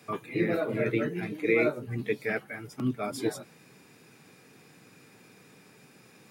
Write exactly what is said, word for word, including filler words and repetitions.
Okay, wearing a grey winter cap and sunglasses.